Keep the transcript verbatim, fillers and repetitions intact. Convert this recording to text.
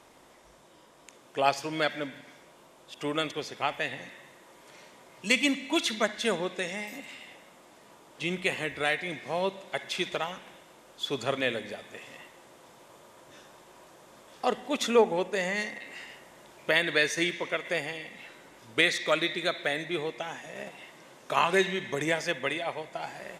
classroom में अपने students को सिखाते हैं, लेकिन कुछ बच्चे होते हैं जिनके हैंडराइटिंग बहुत अच्छी तरह सुधरने लग जाते हैं, और कुछ लोग होते हैं पेन वैसे ही पकड़ते हैं, बेस्ट क्वालिटी का पेन भी होता है, कागज भी बढ़िया से बढ़िया होता है,